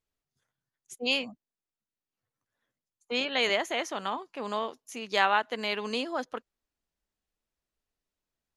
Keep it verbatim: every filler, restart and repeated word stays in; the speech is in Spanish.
Sí, sí, la idea es eso, ¿no? Que uno, si ya va a tener un hijo, es porque